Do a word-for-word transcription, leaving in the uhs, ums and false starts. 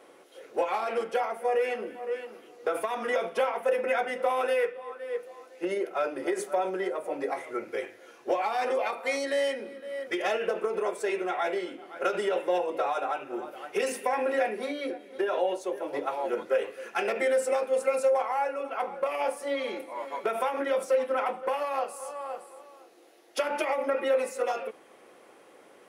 Wa alu Ja'farin, the family of Ja'far ibn Abi Talib, he and his family are from the Ahlul Bayt. Wa alu Aqilin, the elder brother of Sayyidina Ali radiyallahu ta'ala anhu, his family and he, they are also from the Ahlul Bayt. And Nabi alayhi salatu wasalam said, wa alu Abbasi, the family of Sayyidina Abbas, Chacha of Nabi alayhi salatu